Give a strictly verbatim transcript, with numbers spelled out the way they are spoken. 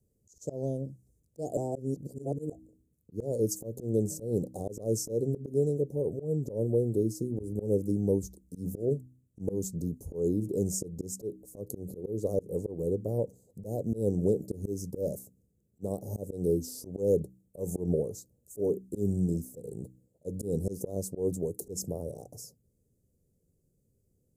Chilling. Yeah, yeah, it's fucking insane. As I said in the beginning of part one, John Wayne Gacy was one of the most evil, most depraved, and sadistic fucking killers I've ever read about. That man went to his death not having a shred of remorse for anything. Again, his last words were, "Kiss my ass."